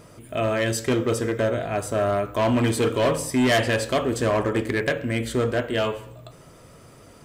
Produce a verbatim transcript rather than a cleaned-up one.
uh, S Q L plus editor as a common user called C hash hash card, which I already created. Make sure that you have